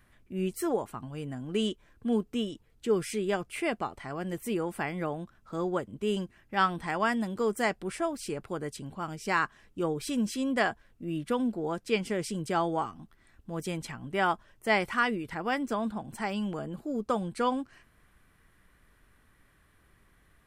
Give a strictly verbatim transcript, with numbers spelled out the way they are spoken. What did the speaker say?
与自我防卫能力，目的就是要确保台湾的自由繁荣和稳定，让台湾能够在不受胁迫的情况下，有信心的与中国建设性交往。莫健强调，在他与台湾总统蔡英文互动中，